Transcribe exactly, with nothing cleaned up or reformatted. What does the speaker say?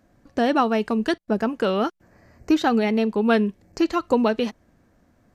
tới bao vây công kích và cấm cửa. Tiếp sau người anh em của mình, TikTok cũng bởi vì